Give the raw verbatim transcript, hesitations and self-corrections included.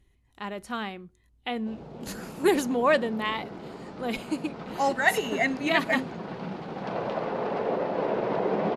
at a time. And there's more than that. Like already. And, you yeah. know, and